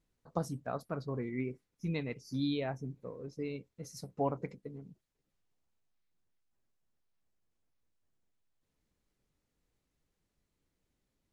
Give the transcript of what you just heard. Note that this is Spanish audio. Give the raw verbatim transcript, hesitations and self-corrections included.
capacitados para sobrevivir, sin energía, sin todo ese, ese soporte que tenemos.